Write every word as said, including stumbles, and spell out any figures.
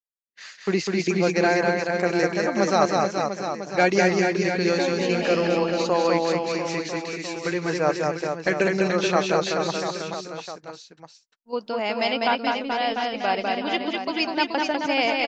थोड़ी स्पीडिंग वगैरह कर लेते हैं, मजा आता है। गाड़ी आड़ी आड़ी शूटिंग करो सौ एक सौ बड़े मजा आते हैं। एड्रेनलिन रश आता है। वो तो है, मैंने काफी सुना है उसके बारे में। मुझे मुझे भी इतना पसंद है